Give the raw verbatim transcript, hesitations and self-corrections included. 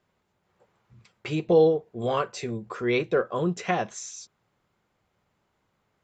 people want to create their own tests